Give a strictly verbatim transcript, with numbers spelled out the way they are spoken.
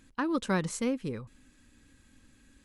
I will try to save you.